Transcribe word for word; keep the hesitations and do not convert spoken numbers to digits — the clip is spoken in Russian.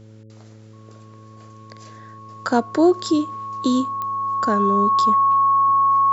капуки и кануки